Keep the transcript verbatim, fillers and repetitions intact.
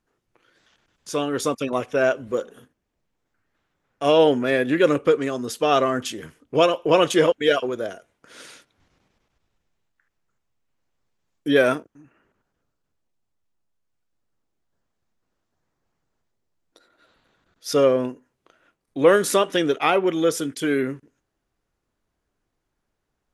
song or something like that. But oh man, you're gonna put me on the spot, aren't you? Why don't Why don't you help me out with that? Yeah. So learn something that I would listen to